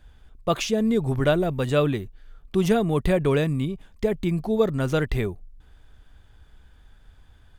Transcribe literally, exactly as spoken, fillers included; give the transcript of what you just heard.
पक्ष्यांनी घुबडाला बजावले, तुझ्या मोठ्या डोळ्यांनी त्या टिंकूवर नजर ठेव.